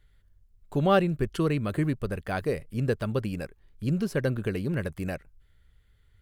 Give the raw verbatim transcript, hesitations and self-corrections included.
குமாரின் பெற்றோரை மகிழ்விப்பதற்காக இந்த தம்பதியினர் இந்து சடங்குகளையும் நடத்தினர்.